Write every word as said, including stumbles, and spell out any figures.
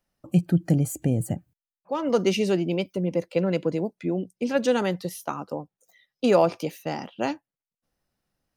e tutte le spese. Quando ho deciso di dimettermi perché non ne potevo più, il ragionamento è stato: io ho il T F R,